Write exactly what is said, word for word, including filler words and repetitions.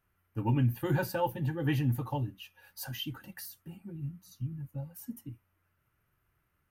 The woman threw herself into revision for college so she could experience university.